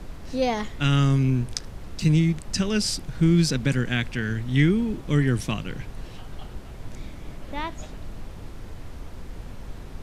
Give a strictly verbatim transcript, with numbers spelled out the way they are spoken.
Yeah. Um, can you tell us who's a better actor, you or your father? That's